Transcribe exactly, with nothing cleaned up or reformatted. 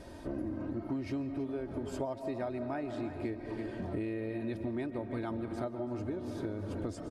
O conjunto de, que o pessoal esteja ali mais e que eh, neste momento, ou depois amanhã passado, vamos ver se, se